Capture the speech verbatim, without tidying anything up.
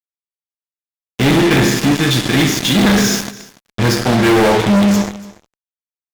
Ele precisa de três dias? Respondeu o alquimista.